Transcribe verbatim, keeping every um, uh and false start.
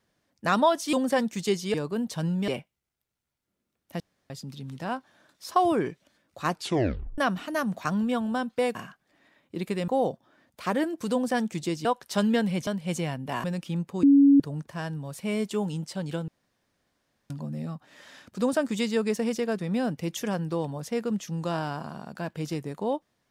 나머지 부동산 규제 지역은 전면. 다시 말씀드립니다. 서울, 과천, 하남, 하남, 광명만 빼가 이렇게 되고 다른 부동산 규제 지역 전면 해제 해제한다. 그러면은 김포, 동탄, 뭐 세종, 인천 이런 거네요. 부동산 규제 지역에서 해제가 되면 대출 한도, 뭐 세금 중과가 배제되고